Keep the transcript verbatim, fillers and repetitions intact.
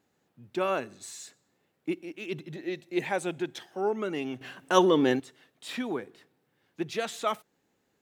does. It, it, it, it has a determining element to it. The just suffer